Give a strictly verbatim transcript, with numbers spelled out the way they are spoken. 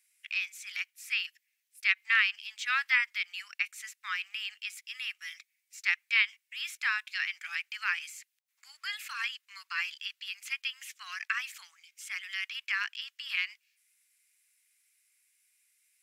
and select Save. Step nine. Ensure that the new access point name is enabled. Step ten. Restart your Android device. Google Fi Mobile A P N settings for iPhone. Cellular data A P N.